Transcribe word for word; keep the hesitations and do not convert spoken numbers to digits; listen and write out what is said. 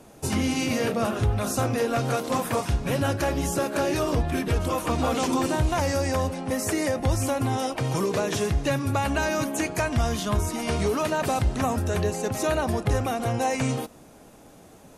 Tieba, nasambelaka trois fois, menakanisaka yo plus de trois fois par jour. Monongonanga yoyo, esi ebosana. Koloba je t'aime banda yo tika ma gentil. Yolo na ba plante, déception na motema na ngai.